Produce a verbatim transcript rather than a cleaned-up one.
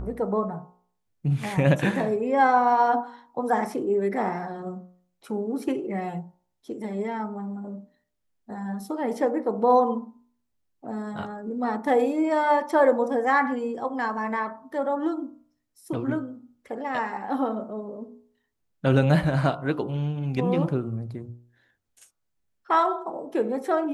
với carbon à? À, chị thấy ờ, ông già chị với cả chú chị này, chị thấy ờ, mà- à, suốt ngày chơi với carbon. À, À, nhưng mà thấy ờ, chơi được một thời gian thì ông nào bà nào cũng kêu đau lưng, đau sụn lưng. lưng, thế À, là ờ ờ đau lưng á. Nó cũng dính chấn ờ. thương hả chị? Không, cũng kiểu như chơi